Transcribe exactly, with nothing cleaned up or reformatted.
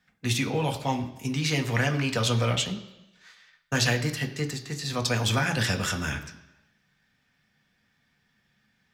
Dus die oorlog kwam in die zin voor hem niet als een verrassing. Hij zei, dit, dit, is, dit is wat wij ons waardig hebben gemaakt.